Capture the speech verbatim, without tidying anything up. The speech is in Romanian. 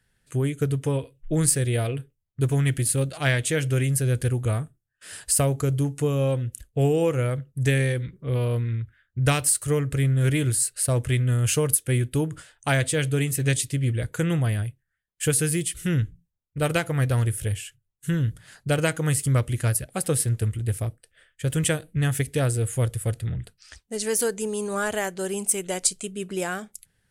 Pui că după un serial, după un episod, ai aceeași dorință de a te ruga, sau că după o oră de um, dat scroll prin Reels sau prin Shorts pe YouTube, ai aceeași dorință de a citi Biblia, că nu mai ai. Și o să zici, hm, dar dacă mai dau un refresh, hm, dar dacă mai schimb aplicația, asta o să se întâmple de fapt. Și atunci ne afectează foarte, foarte mult. Deci vezi o diminuare a dorinței de a citi Biblia?